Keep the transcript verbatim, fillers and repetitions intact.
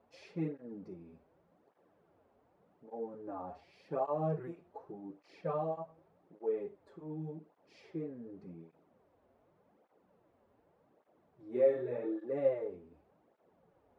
chindi, monashari kucha wetu chindi, yelele,